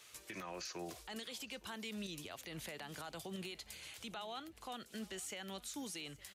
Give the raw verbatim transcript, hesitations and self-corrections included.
genauso. Eine richtige Pandemie, die auf den Feldern gerade rumgeht. Die Bauern konnten bisher nur zusehen.